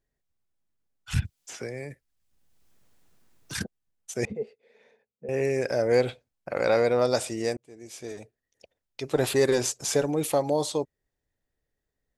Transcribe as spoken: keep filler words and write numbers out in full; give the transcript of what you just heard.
Sí, sí. Eh, a ver, a ver, a ver, va la siguiente. Dice, ¿qué prefieres? ¿Ser muy famoso